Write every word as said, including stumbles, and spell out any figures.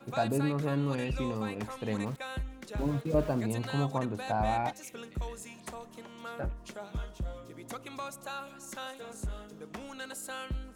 tal vez no sean nueve, sino extremos. Fungió también como cuando estaba